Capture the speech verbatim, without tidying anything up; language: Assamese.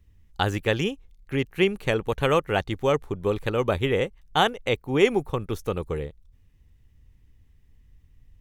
আজিকালি কৃত্ৰিম খেলপথাৰত ৰাতিপুৱাৰ ফুটবল খেলৰ বাহিৰে আন একোৱেই মোক সন্তুষ্ট নকৰে